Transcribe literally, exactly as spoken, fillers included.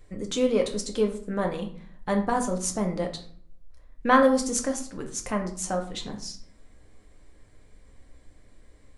Juliet was to give the money, and Basil to spend it. Mallow was disgusted with his candid selfishness.